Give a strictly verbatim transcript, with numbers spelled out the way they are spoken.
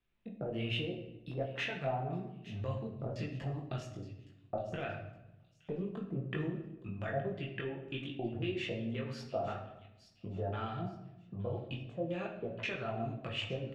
प्रदेशे यक्षगानं बहु प्रसिद्धम् अस्ति। अत्र तेंकुतिट्टु बडगुतिट्टु इति उभे शैल्यौ स्तः। जनाः बहु इच्छया यक्षगानं पश्यन्ति।